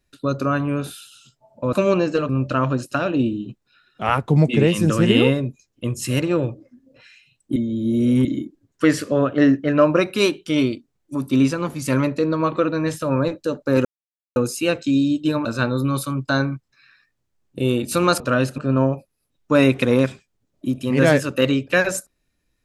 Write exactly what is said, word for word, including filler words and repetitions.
cuatro años o comunes de lo- un trabajo estable y Ah, ¿cómo crees? ¿En viviendo serio? bien, en serio. Y pues o el, el nombre que, que utilizan oficialmente no me acuerdo en este momento, pero sí aquí, digamos, los sanos no son tan, eh, son más otra vez que uno puede creer y tiendas Mira, esotéricas.